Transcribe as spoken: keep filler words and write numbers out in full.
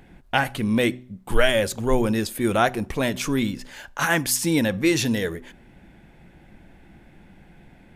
I can make grass grow in this field. I can plant trees. I'm seeing a visionary.